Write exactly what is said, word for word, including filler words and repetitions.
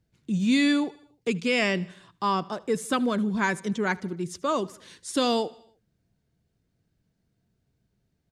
you, again, uh, is someone who has interacted with these folks. So